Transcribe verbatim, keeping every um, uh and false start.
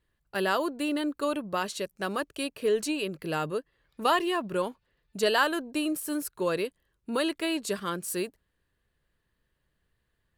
علاؤالدینن کوٚر باہ شیتھ نمتھ کہِ خلجی انقلابہٕ واریاہ برونٛہہ جلال الدین سنٛز کورِ ملکہ جہاں سۭتۍ۔